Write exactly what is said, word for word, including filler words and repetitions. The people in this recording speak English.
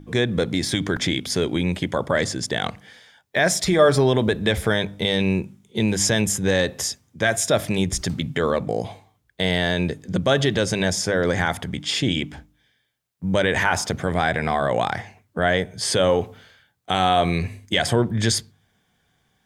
good, but be super cheap so that we can keep our prices down. S T R is a little bit different in in the sense that that stuff needs to be durable. And the budget doesn't necessarily have to be cheap, but it has to provide an R O I, right? So, um, yeah, so we're just